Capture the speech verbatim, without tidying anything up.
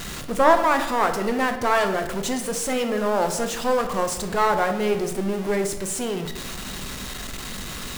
With all my heart, and in that dialect which is the same in all, such holocaust to God I made as the new grace beseemed.